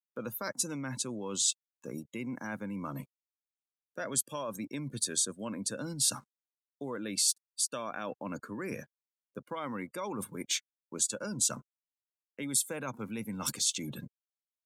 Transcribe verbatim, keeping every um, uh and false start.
but the fact of the matter was that he didn't have any money. That was part of the impetus of wanting to earn some, or at least start out on a career, the primary goal of which was to earn some. He was fed up of living like a student.